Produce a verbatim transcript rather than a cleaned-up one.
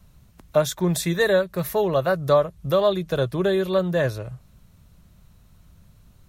Es considera que fou l'edat d'or de la literatura irlandesa.